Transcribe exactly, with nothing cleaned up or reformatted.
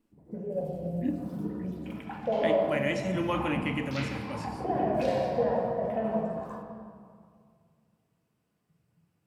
Ay, bueno, ese es el humor con el que hay que tomarse las cosas.